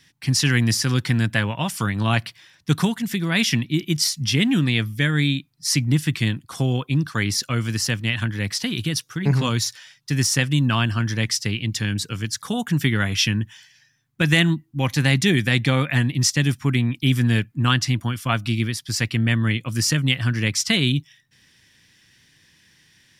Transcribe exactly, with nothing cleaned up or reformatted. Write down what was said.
considering the silicon that they were offering. Like the core configuration, it's genuinely a very significant core increase over the seventy-eight hundred X T. It gets pretty mm-hmm. close to the seventy-nine hundred X T in terms of its core configuration. But then what do they do? They go and instead of putting even the nineteen point five gigabits per second memory of the seventy-eight hundred X T,